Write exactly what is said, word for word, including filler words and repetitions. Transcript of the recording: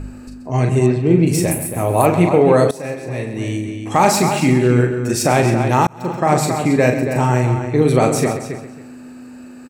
on his movie set. Now, a lot of people were upset when the prosecutor decided not to prosecute at the time. I think it was about six,